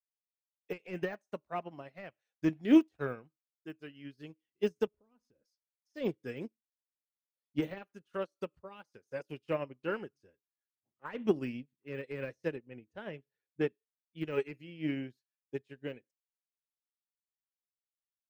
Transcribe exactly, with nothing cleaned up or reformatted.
And that's the problem I have. The new term that they're using is the process. Same thing. You have to trust the process. That's what Sean McDermott said. I believe, and, and I said it many times, that, you know, if you use that you're going to